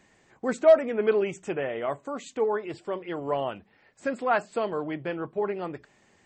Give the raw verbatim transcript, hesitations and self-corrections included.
We're starting in the Middle East today. Our first story is from Iran. Since last summer, we've been reporting on the